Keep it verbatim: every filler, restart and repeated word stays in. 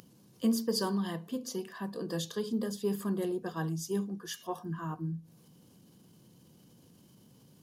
Insbesondere Herr Piecyk hat unterstrichen, dass wir von der Liberalisierung gesprochen haben.